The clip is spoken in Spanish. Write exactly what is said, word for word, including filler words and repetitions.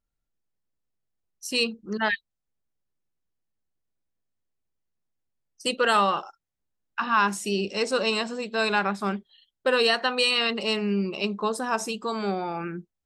Sí, la- sí, pero, ajá, sí, eso, en eso sí te doy la razón. Pero ya también en, en, en cosas así como